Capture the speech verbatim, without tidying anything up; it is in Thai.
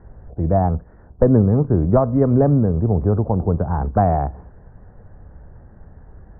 สีแดงเป็นหนึ่งในหนังสือยอดเยี่ยมเล่มหนึ่งที่ผมคิดว่าทุกคนควรจะอ่านแต่